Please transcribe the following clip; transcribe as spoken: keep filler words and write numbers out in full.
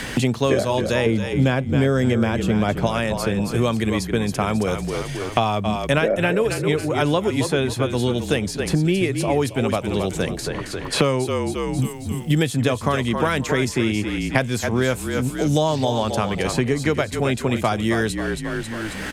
changing clothes yeah, all day, yeah. Mat- mirroring and matching my clients and who I'm going to be spending time with. Um, and I and I know, it's, you know I love what you said. It's about the little things. To me, it's always been about the little things. So you mentioned Dale Carnegie. Brian Tracy had this riff a long, long, long time ago. So go back twenty, twenty-five years.